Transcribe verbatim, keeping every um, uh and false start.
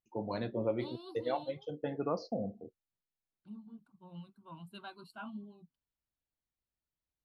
como é, então já vi que você Uhum. realmente entende do assunto. É muito bom, muito bom. Você vai gostar muito.